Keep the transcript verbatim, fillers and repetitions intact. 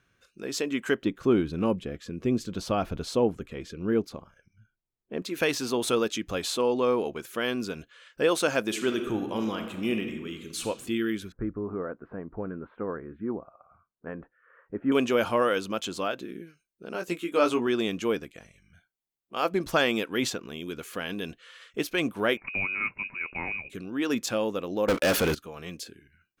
They send you cryptic clues and objects and things to decipher to solve the case in real time. Empty Faces also lets you play solo or with friends, and they also have this really cool online community where you can swap theories with people who are at the same point in the story as you are. And if you enjoy horror as much as I do, then I think you guys will really enjoy the game. I've been playing it recently with a friend, and it's been great. You can really tell that a lot of effort has gone into.